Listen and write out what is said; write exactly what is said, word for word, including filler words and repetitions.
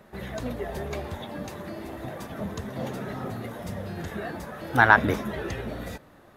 น่ารักดิ